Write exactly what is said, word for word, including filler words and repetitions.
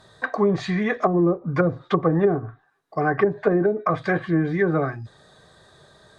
Coincidia amb la d'Estopanyà, quan aquesta eren els tres primers dies de l'any.